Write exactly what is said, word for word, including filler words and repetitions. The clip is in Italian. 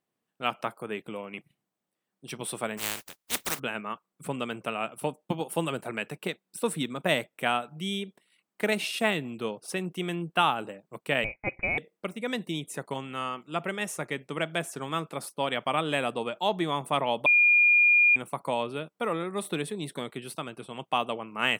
l'attacco dei cloni. Non ci posso fare niente. Il problema fondamentale, fo- fondamentalmente è che sto film pecca di crescendo sentimentale, ok? Praticamente inizia con uh, la premessa che dovrebbe essere un'altra storia parallela dove Obi-Wan fa roba, fa cose, però le loro storie si uniscono perché giustamente sono Padawan maestri.